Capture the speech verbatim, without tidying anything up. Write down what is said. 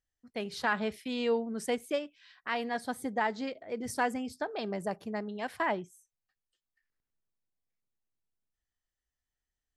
Tem chá refil. Não sei se aí na sua cidade eles fazem isso também, mas aqui na minha faz.